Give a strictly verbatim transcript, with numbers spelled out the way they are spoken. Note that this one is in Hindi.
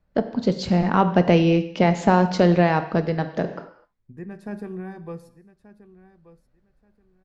सब कुछ अच्छा है। आप बताइए कैसा चल रहा है आपका दिन अब तक। दिन अच्छा चल रहा है बस।